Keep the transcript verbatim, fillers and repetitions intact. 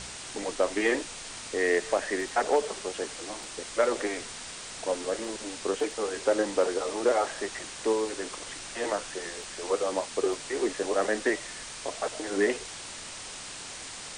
como también eh, facilitar otros proyectos, ¿no? Es claro que cuando hay un proyecto de tal envergadura hace que todo el ecosistema se, se vuelva más productivo y seguramente a partir de